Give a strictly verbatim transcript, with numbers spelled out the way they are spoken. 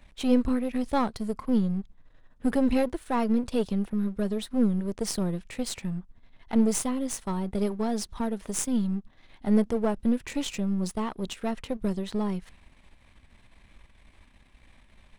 she imparted her thought to the queen, who compared the fragment taken from her brother's wound with the sword of Tristram, and was satisfied that it was part of the same, and that the weapon of Tristram was that which reft her brother's life.